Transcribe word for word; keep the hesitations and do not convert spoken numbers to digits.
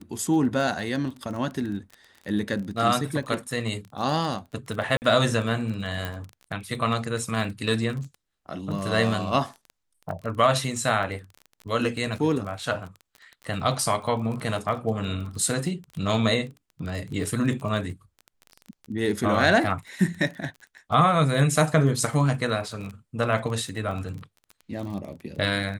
الاصول بقى، ايام القنوات ال- اللي كانت اه انت بتمسك لك ال- فكرتني، اه. كنت بحب قوي زمان. آه، كان في قناة كده اسمها نيكلوديان، كنت دايما الله. اربعة وعشرين ساعة عليها. بقول لك ايه، انا كنت طفولة. بعشقها. كان اقصى عقاب ممكن اتعاقبه من اسرتي ان هم ايه، ما يقفلوا لي القناة دي. بيقفلوها اه لك. كان، اه لان ساعات كانوا بيمسحوها كده عشان ده العقاب الشديد عندنا. يا نهار ابيض. آه